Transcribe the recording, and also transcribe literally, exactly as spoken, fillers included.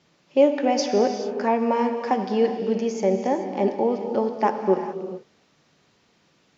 Hillcrest Road, Karma Kagyud Buddhist Centre and Old Toh Tuck Road.